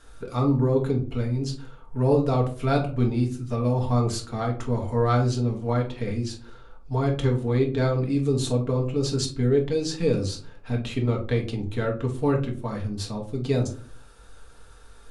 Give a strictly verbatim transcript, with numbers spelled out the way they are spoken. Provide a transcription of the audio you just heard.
The unbroken plains rolled out flat beneath the low-hung sky to a horizon of white haze, might have weighed down even so dauntless a spirit as his, had he not taken care to fortify himself against it.